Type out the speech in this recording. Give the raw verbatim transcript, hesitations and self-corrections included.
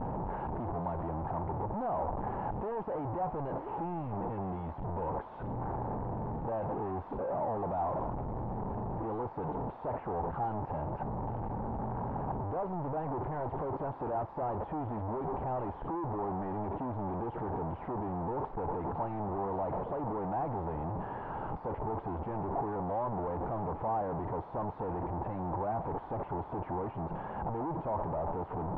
people might be uncomfortable. No, there's a definite theme in these books that is all about illicit sexual content. Dozens of angry parents protested outside Tuesday's Wake County School Board meeting, accusing the district of distributing books that they claimed were like Playboy magazine. Such books as Genderqueer and Lawn Boy have come to fire because some say they contain graphic sexual situations. I mean, we've talked about this with